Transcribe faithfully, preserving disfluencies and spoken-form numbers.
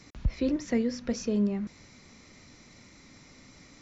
фильм союз спасения